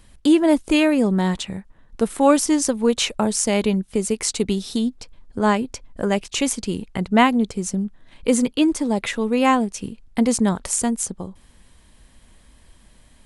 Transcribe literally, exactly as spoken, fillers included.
Even ethereal matter, the forces of which are said in physics to be heat, light, electricity, and magnetism, is an intellectual reality and is not sensible.